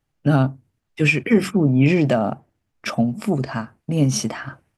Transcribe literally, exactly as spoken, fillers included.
那就是日复一日的重复它，练习它。